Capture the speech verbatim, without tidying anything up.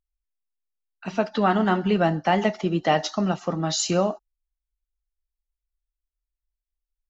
Efectuant un ampli ventall d'activitats com la formació